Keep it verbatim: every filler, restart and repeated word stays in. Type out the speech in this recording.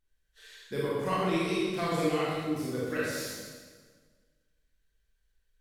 There were probably eight thousand articles in the press